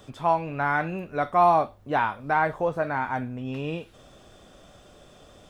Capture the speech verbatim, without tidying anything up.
ช่องนั้นแล้วก็อยากได้โฆษณาอันนี้